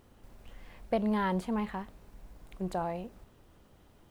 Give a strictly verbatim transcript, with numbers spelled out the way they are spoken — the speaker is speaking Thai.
เป็นงานใช่ไหมคะคุณจอย